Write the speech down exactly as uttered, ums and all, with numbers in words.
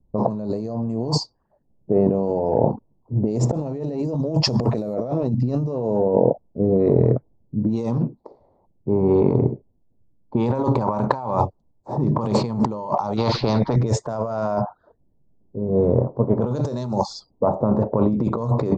con la ley ómnibus, pero de esta no había leído mucho porque la verdad no entiendo eh, bien eh, qué era lo que abarcaba. Y por ejemplo, había gente que estaba, eh, porque creo que tenemos bastantes políticos que